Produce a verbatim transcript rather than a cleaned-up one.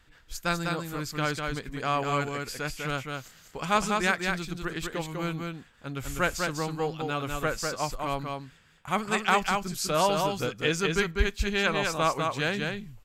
standing, standing up for this guy who's committed the R word, et cetera. But hasn't the actions of the British government and the threats to Rumble and now the threats to Ofcom, haven't they outed themselves that there is a big picture here? And I'll start with Jay.